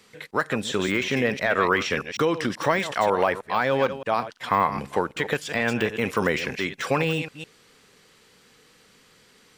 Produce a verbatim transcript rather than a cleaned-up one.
reconciliation, and adoration. Go to Christ Our Life Iowa dot com for tickets and information. The twenty